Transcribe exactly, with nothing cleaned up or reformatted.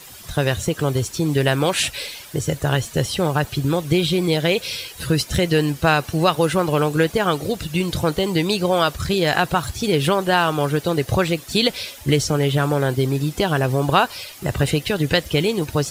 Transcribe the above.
traversée clandestine de la Manche. Mais cette arrestation a rapidement dégénéré. Frustré de ne pas pouvoir rejoindre l'Angleterre, un groupe d'une trentaine de migrants a pris à partie les gendarmes en jetant des projectiles, blessant légèrement l'un des militaires à l'avant-bras. La préfecture du Pas-de-Calais nous